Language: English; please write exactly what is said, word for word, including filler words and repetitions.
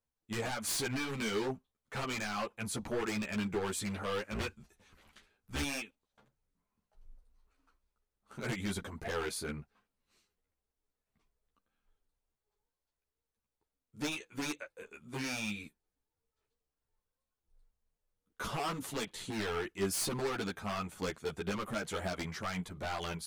You have Sununu coming out and supporting and endorsing her. And the, the I'm going to use a comparison. The, the, the conflict here is similar to the conflict that the Democrats are having trying to balance